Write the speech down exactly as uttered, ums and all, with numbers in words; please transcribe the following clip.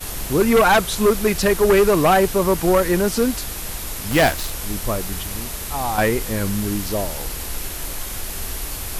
Will you absolutely take away the life of a poor innocent? Yes, replied the genie. I am resolved.